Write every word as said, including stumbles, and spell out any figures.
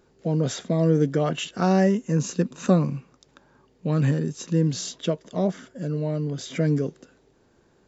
One was found with a gouged eye and slit tongue. One had its limbs chopped off, and one was strangled.